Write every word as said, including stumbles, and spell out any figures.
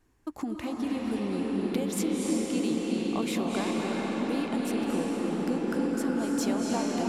खुंथायगिरिफोरनि देरसिन खुंगिरि अश'कआ बे ओनसोलखौ गोख्रों सामलायथियाव लाबोदोंमोन।